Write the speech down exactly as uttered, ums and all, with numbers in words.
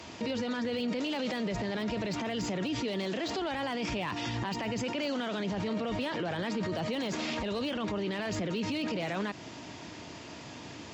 Municipios de más de veinte mil habitantes tendrán que prestar el servicio, en el resto lo hará la D G A. Hasta que se cree una organización propia, lo harán las diputaciones. El gobierno coordinará el servicio y creará una